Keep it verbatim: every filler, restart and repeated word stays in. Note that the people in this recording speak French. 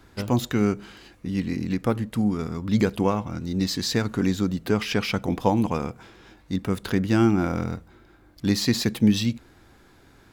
Je pense qu'il n'est pas du tout euh, obligatoire ni nécessaire que les auditeurs cherchent à comprendre. Euh, ils peuvent très bien euh, laisser cette musique